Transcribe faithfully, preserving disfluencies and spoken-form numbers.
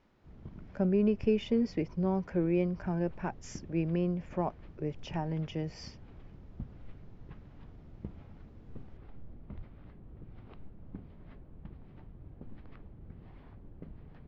communications with North Korean counterparts remain fraught with challenges